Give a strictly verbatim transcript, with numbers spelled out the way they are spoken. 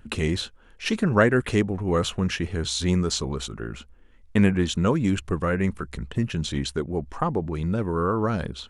case, she can write her cable to us when she has seen the solicitors, and it is no use providing for contingencies that will probably never arise.